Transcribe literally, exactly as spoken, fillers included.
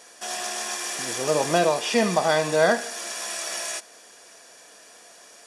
There's a little metal shim behind there.